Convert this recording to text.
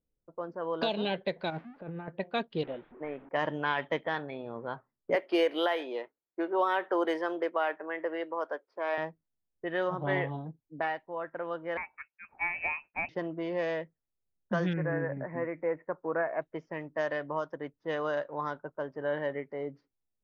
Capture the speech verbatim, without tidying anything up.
तो कौन सा बोला था? कर्नाटका, कर्नाटका, केरल। नहीं, कर्नाटका नहीं होगा। या केरला ही है, क्योंकि वहाँ टूरिज्म डिपार्टमेंट भी बहुत अच्छा है। फिर वहाँ पे हाँ हाँ। बैक वाटर वगैरह भी है। हम्म हम्म कल्चरल हम्म, हम्म। हेरिटेज का पूरा एपिसेंटर है, बहुत रिच है वो वहाँ का कल्चरल हेरिटेज।